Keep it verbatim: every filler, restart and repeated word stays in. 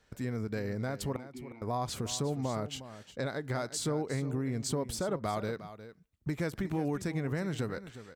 at the end of the day. And that's what I lost for so much. And I got so angry and so upset about it because people were taking advantage of it.